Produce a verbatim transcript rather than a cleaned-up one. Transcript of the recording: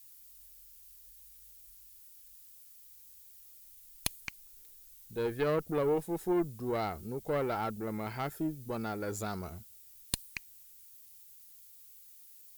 Ɖeviawo kple wo fofo ɖua nukɔ le agble me hafi gbɔna le zã me.